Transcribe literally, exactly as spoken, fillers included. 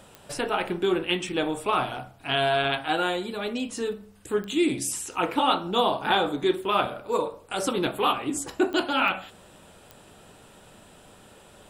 I said that I can build an entry-level flyer, uh, and I, you know, I need to produce. I can't not have a good flyer. Well, uh, something that flies.